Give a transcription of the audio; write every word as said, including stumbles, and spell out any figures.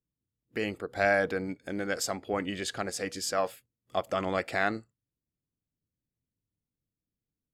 being prepared, and, and then at some point you just kind of say to yourself, I've done all I can.